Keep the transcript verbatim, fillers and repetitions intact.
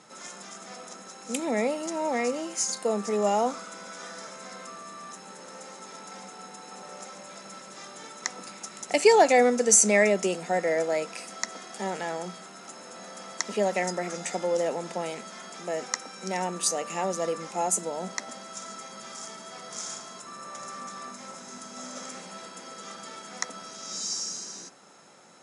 Alrighty, alrighty. This is going pretty well. I feel like I remember the scenario being harder, like, I don't know. I feel like I remember having trouble with it at one point, but now I'm just like, how is that even possible?